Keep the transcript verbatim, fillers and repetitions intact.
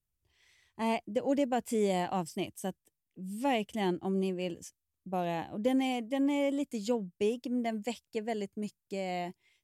Nej, det, och det är bara tio avsnitt. Så att verkligen om ni vill bara... Och den är, den är lite jobbig, men den väcker väldigt mycket